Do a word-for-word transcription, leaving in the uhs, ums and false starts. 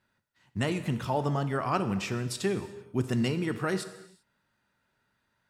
Now you can call them on your auto insurance too with the Name Your Price.